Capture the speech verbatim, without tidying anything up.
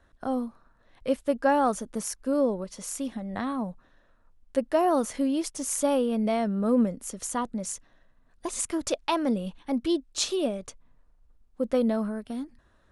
Oh, if the girls at the school were to see her now, the girls who used to say in their moments of sadness, "Let us go to Emily and be cheered," would they know her again?